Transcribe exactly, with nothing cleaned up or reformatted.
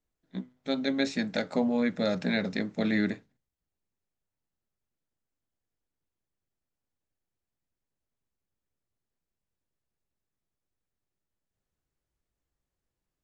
donde me sienta cómodo y pueda tener tiempo libre.